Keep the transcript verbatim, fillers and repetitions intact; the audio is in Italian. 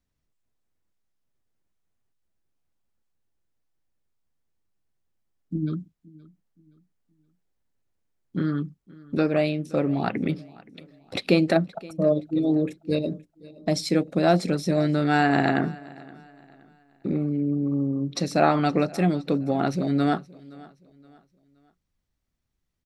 Mm, mm. Dovrei informarmi. Perché intanto il yogurt e sciroppo d'acero, secondo me, mm, cioè sarà una colazione molto buona, secondo me.